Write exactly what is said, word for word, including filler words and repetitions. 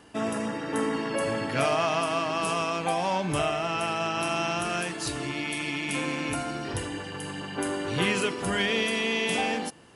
God Almighty, He's a prince.